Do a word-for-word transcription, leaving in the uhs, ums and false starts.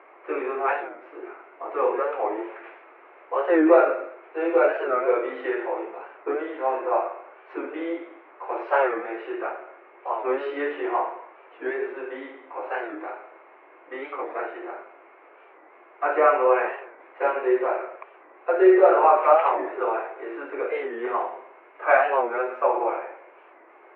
这个就是他形式啊，对，我在投影。哦，这一段这一段是那个 V 系的投影吧？这 V 投影的是 V cosine 的系的，啊，所以 C H 哈，其实是 V cosine 的 ，V cosine 的。那这样的话呢，这样这一段，那这一段的话刚好也是嘛，也是这个 A V 哈，太阳光我们要照过来。